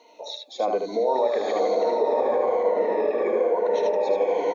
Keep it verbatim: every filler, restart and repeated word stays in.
sounded more like a drum orchestra.